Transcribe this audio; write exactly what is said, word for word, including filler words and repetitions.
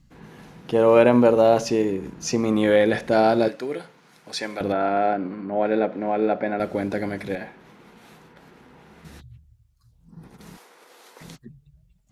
Quiero ver en verdad si, si mi nivel está a la altura o si en verdad no vale la, no vale la pena la cuenta que me creé.